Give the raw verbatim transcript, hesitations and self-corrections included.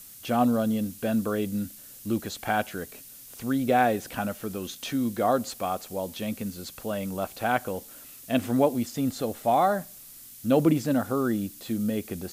Jon Runyan, Ben Braden, Lucas Patrick. Three guys kind of for those two guard spots while Jenkins is playing left tackle. And from what we've seen so far, nobody's in a hurry to make a